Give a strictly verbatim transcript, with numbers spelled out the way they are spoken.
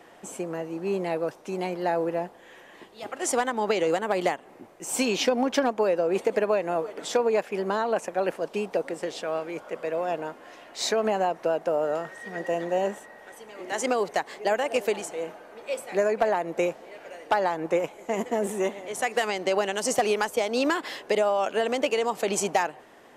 Divina, Agostina y Laura. Y aparte se van a mover hoy, van a bailar. Sí, yo mucho no puedo, ¿viste? Pero bueno, yo voy a filmarla, sacarle fotitos, qué sé yo, ¿viste? Pero bueno, yo me adapto a todo, ¿me entendés? Así me gusta, así me gusta. La verdad que es feliz. Le doy para adelante. Pa'lante. Sí. Exactamente. Bueno, no sé si alguien más se anima, pero realmente queremos felicitar.